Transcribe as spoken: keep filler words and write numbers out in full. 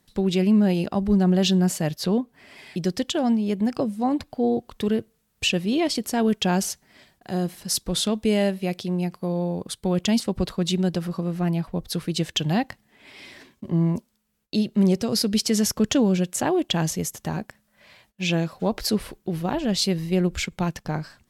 współdzielimy i obu nam leży na sercu i dotyczy on jednego wątku, który przewija się cały czas w sposobie, w jakim jako społeczeństwo podchodzimy do wychowywania chłopców i dziewczynek. I mnie to osobiście zaskoczyło, że cały czas jest tak, że chłopców uważa się w wielu przypadkach